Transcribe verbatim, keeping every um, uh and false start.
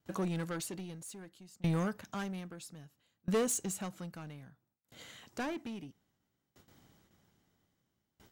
Medical University in Syracuse, New York. I'm Amber Smith. This is HealthLink on Air. Diabetes